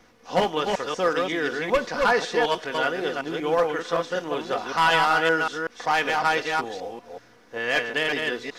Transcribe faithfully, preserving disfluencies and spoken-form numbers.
homeless for thirty years. He went to high school up in, I think it was New York or something. It was a high honors private high school. And after that, he just